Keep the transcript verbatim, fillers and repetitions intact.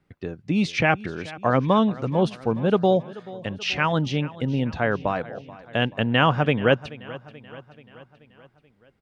These chapters are among the most formidable and challenging in the entire Bible. And, and now having read through